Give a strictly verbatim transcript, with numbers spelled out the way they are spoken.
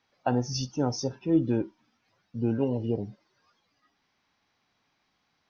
a nécessité un cercueil de de long environ.